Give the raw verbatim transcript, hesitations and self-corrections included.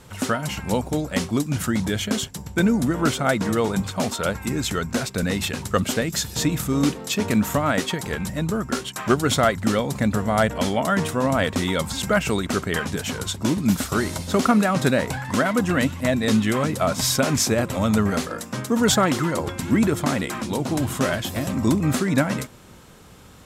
Fresh, local, and gluten-free dishes? The new Riverside Grill in Tulsa is your destination. From steaks, seafood, chicken fried chicken, and burgers, Riverside Grill can provide a large variety of specially prepared dishes, gluten-free. So come down today, grab a drink, and enjoy a sunset on the river. Riverside Grill, redefining local, fresh, and gluten-free dining.